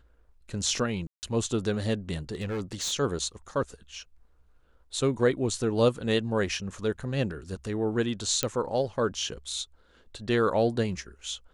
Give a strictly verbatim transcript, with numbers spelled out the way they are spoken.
constrained as most of them had been to enter the service of Carthage. So great was their love and admiration for their commander that they were ready to suffer all hardships, to dare all dangers,